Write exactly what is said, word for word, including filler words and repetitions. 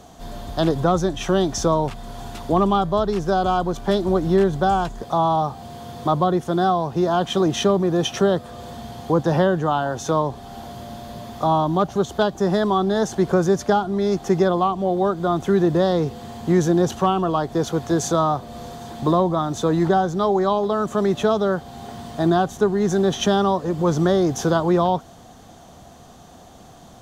and it doesn't shrink. So one of my buddies that I was painting with years back, uh, my buddy Fennell, he actually showed me this trick with the hair dryer. So uh, much respect to him on this, because it's gotten me to get a lot more work done through the day using this primer like this with this uh, blowgun. So you guys know we all learn from each other, and that's the reason this channel it was made, so that we all